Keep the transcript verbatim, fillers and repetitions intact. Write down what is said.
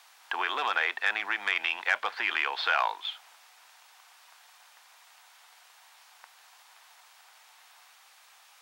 to eliminate any remaining epithelial cells.